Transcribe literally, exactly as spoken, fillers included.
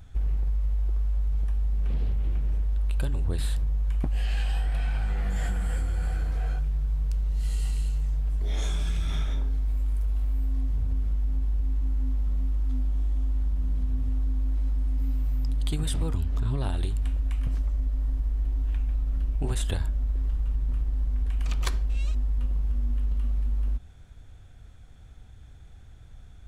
Kan wes iki wes burung, aku lali. Wes dah.